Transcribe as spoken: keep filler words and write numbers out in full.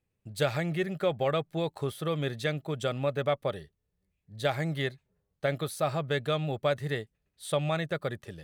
ଜାହାଙ୍ଗୀର୍‌ଙ୍କ ବଡ଼ ପୁଅ ଖୁସ୍ରୋ ମିର୍ଜାଙ୍କୁ ଜନ୍ମ ଦେବା ପରେ, ଜାହାଙ୍ଗୀର୍ ତାଙ୍କୁ ଶାହ୍ ବେଗମ୍ ଉପାଧିରେ ସମ୍ମାନିତ କରିଥିଲେ ।